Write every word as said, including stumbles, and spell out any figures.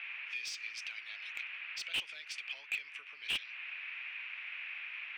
This is Dynamic. Special thanks to Paul Kim for permission.